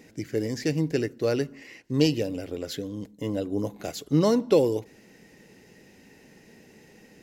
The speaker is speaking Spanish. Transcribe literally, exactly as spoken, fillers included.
diferencias intelectuales mellan la relación en algunos casos, no en todos.